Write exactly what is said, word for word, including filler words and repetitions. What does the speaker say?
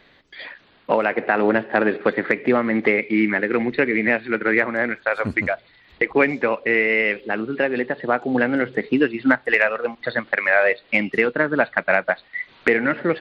Hola, ¿qué tal? Buenas tardes. Pues efectivamente, y me alegro mucho de que vinieras el otro día a una de nuestras ópticas. Te cuento, eh, la luz ultravioleta se va acumulando en los tejidos y es un acelerador de muchas enfermedades, entre otras de las cataratas. Pero no solo